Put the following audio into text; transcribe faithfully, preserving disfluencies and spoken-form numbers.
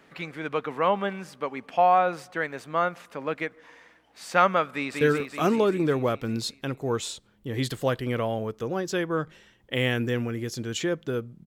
Looking through the book of Romans, but we pause during this month to look at some of these. They're these, unloading these, their these, weapons, and of course, you know, he's deflecting it all with the lightsaber. And then when he gets into the ship, the